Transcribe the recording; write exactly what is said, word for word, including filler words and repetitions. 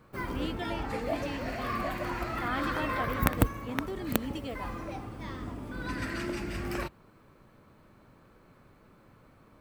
സ്ത്രീകളെ ജോലി ചെയ്യുന്നതിൽ താലിബാൻ തടയുന്നത് എന്തൊരു നീതികേടാണ്.